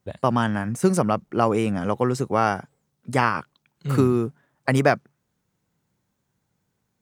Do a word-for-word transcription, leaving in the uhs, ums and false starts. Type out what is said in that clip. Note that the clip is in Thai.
ประมาณนั้นซึ่งสำหรับเราเองอ่ะเราก็รู้สึกว่ายากคืออันนี้แบบ